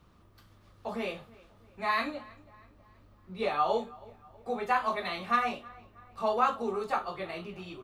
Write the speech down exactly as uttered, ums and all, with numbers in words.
โอเคงั้นเดี๋ยวกูไปจ้างออร์แกไนซ์ให้เพราะว่ากูรู้จักออร์แกไนซ์ดีๆอยู่